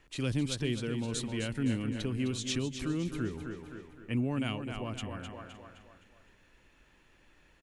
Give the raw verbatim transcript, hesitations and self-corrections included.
She let him stay there most of the afternoon until he was chilled through and through and worn out with watching her.